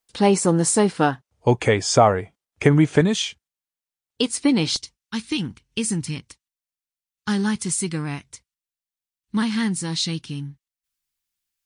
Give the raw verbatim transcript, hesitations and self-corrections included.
Place on the sofa. Okay, sorry. Can we finish? It's finished, I think, isn't it? I light a cigarette. My hands are shaking.